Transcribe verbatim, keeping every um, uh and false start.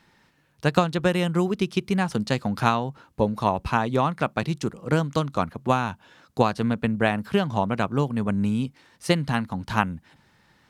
แต่ก่อนจะไปเรียนรู้วิธีคิดที่น่าสนใจของเขาผมขอพาย้อนกลับไปที่จุดเริ่มต้นก่อนครับว่ากว่าจะมาเป็นแบรนด์เครื่องหอมระดับโลกในวันนี้เส้นทางของทัน